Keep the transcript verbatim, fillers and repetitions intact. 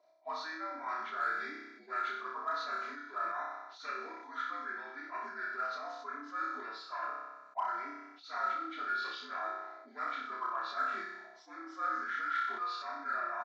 हसीना मान जाएगी या चित्रपटासाठी त्याला सर्वोत्कृष्ट विनोदी अभिनेत्याचा फिल्मफेअर पुरस्कार आणि साजन चले ससुराल या चित्रपटासाठी फिल्मफेअर विशेष पुरस्कार मिळाला.